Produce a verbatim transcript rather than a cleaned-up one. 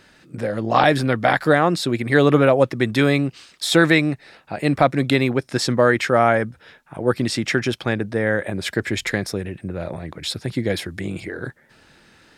their lives and their backgrounds, so we can hear a little bit about what they've been doing, serving uh, in Papua New Guinea with the Simbari tribe, uh, working to see churches planted there and the scriptures translated into that language. So thank you guys for being here.